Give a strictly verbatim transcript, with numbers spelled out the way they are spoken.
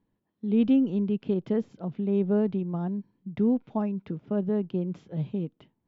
leading indicators of labour demand do point to further gains ahead